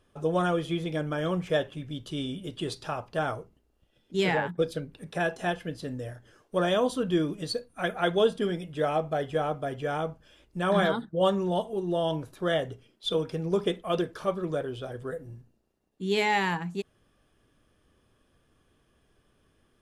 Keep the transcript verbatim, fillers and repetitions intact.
The one I was using on my own ChatGPT, it just topped out. Yeah. I put some attachments in there. What I also do is I, I was doing it job by job by job. Now uh-huh. I have one lo long thread so it can look at other cover letters I've written. Yeah. Yeah.